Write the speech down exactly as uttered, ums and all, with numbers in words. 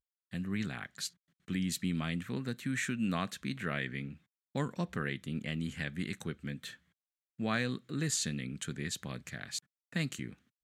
and relaxed. Please be mindful that you should not be driving or operating any heavy equipment while listening to this podcast. Thank you.